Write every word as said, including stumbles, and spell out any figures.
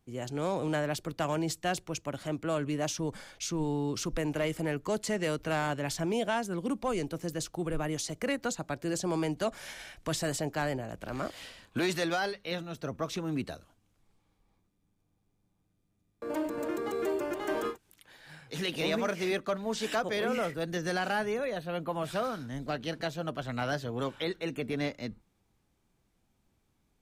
ellas, ¿no? Una de las protagonistas, pues por ejemplo, olvida su, su, su pendrive en el coche de otra de las amigas del grupo y entonces descubre varios secretos. A partir de ese momento, pues se desencadena la trama. Luis del Val es nuestro próximo invitado. Le queríamos recibir con música, pero los duendes de la radio ya saben cómo son. En cualquier caso no pasa nada, seguro. Él el que tiene... Eh,